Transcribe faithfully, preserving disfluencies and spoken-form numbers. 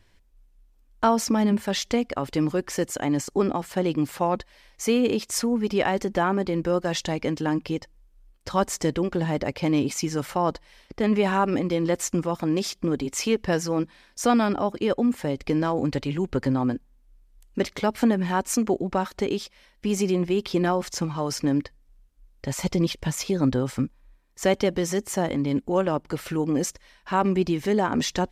Aus meinem Versteck auf dem Rücksitz eines unauffälligen Ford sehe ich zu, wie die alte Dame den Bürgersteig entlang geht. Trotz der Dunkelheit erkenne ich sie sofort, denn wir haben in den letzten Wochen nicht nur die Zielperson, sondern auch ihr Umfeld genau unter die Lupe genommen. Mit klopfendem Herzen beobachte ich, wie sie den Weg hinauf zum Haus nimmt. Das hätte nicht passieren dürfen. Seit der Besitzer in den Urlaub geflogen ist, haben wir die Villa am Stadtrand